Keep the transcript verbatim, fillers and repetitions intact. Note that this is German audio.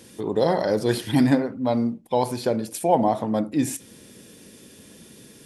oder? Also ich meine, man braucht sich ja nichts vormachen, man isst.